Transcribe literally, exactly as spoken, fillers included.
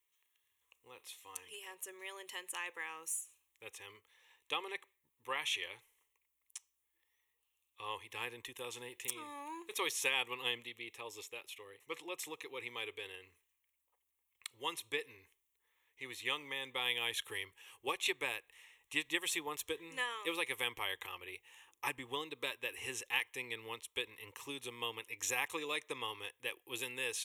Let's find... He had some real intense eyebrows. That's him. Dominic Brascia. Oh, he died in two thousand eighteen. Aww. It's always sad when IMDb tells us that story. But let's look at what he might have been in. Once Bitten. He was young man buying ice cream. What you bet? Did you ever see Once Bitten? No. It was like a vampire comedy. I'd be willing to bet that his acting in Once Bitten includes a moment exactly like the moment that was in this